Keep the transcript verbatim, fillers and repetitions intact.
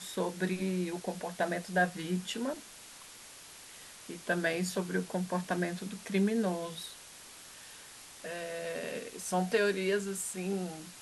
sobre o comportamento da vítima e também sobre o comportamento do criminoso. É, são teorias assim